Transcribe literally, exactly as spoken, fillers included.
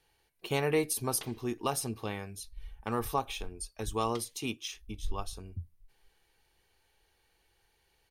Candidates must complete lesson plans and reflections as well as teach each lesson.